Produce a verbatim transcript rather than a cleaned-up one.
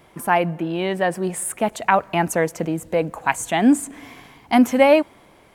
Inside these as we sketch out answers to these big questions. And today,